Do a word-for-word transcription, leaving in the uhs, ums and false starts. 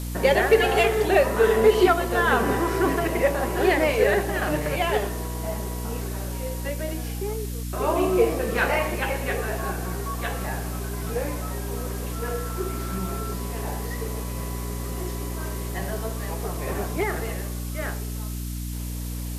Ja, dat vind ik echt leuk. Is jouw naam? Ja, nee. Ja. Ja. Nee, bij die schijf. Oh, die is het. Ja, ja, ja. Ja, ja. Leuk. En dat was mijn papa. Ja. Ja.